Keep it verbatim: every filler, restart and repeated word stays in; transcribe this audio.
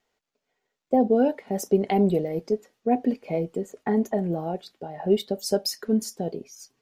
Their work has been emulated, replicated and enlarged by a host of subsequent studies.